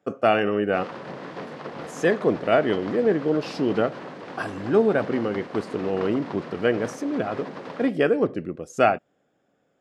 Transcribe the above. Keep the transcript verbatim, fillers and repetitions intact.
totale novità. Se al contrario non viene riconosciuta, allora prima che questo nuovo input venga assimilato richiede molti più passaggi.